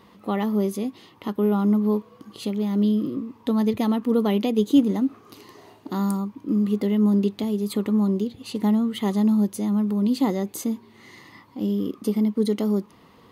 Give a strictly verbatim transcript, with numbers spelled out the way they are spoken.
করা হয়েছে ঠাকুরের অন্নভোগ হিসাবে। আমি তোমাদেরকে আমার পুরো বাড়িটা দেখিয়ে দিলাম, ভিতরের মন্দিরটা, এই যে ছোট মন্দির, সেখানেও সাজানো হচ্ছে, আমার বোনই সাজাচ্ছে এই যেখানে পুজোটা হচ্ছে।